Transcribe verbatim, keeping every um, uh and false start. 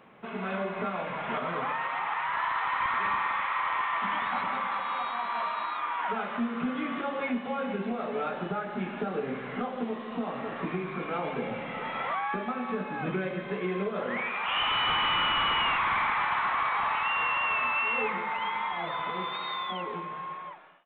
To my old self. Right, can, can you tell these boys as well, right, because I keep telling them, not so much Tom, because he's from around here, but Manchester's the greatest city in the world.